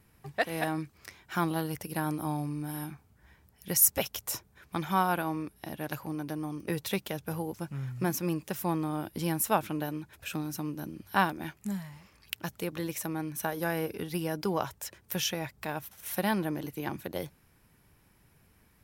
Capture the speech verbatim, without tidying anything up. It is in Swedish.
Det handlar lite grann om eh, respekt. Man hör om relationer där någon uttrycker ett behov mm. men som inte får något gensvar från den personen som den är med. Nej. Att det blir liksom en så här, jag är redo att försöka förändra mig lite grann för dig.